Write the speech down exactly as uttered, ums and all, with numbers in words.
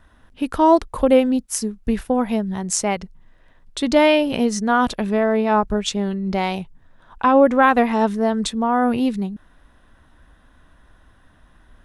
He called Koremitsu before him and said, "Today is not a very opportune day. I would rather have them tomorrow evening."